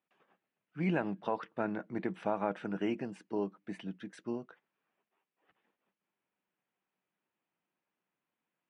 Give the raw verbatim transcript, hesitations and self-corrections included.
Wie lang braucht man mit dem Fahrrad von Regensburg bis Ludwigsburg?